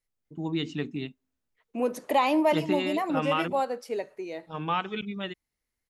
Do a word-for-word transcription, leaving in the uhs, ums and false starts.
तो वो भी अच्छी लगती है। मुझे क्राइम वाली मूवी ना मुझे भी बहुत अच्छी लगती है। मार्वल भी मैं